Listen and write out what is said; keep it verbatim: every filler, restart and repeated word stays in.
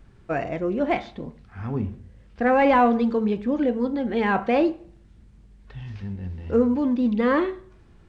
Era o resto. Ah oui. Treballaven niin com jo giù le munde, me a pell, un bon dinar,